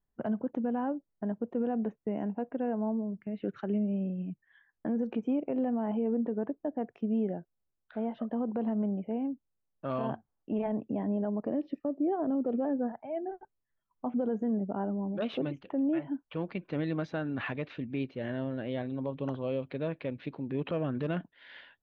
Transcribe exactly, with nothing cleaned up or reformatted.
انا كنت بلعب انا كنت بلعب بس انا فاكره ماما ما كانتش بتخليني انزل كتير الا ما هي بنت جارتنا كانت كبيره، فهي عشان تاخد بالها مني، فاهم؟ ف اه يعني يعني لو ما كانتش فاضيه انا افضل بقى زهقانه، افضل ازن بقى على ماما ماشي. ما تقولي انت ما استنيها. انت ممكن تعملي مثلا حاجات في البيت. يعني انا يعني انا برضه وانا صغير كده كان في كمبيوتر عندنا.